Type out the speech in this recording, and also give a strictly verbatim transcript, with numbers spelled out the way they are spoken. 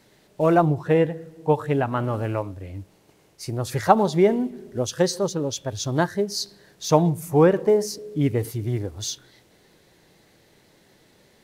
O la mujer coge la mano del hombre. Si nos fijamos bien, los gestos de los personajes son fuertes y decididos.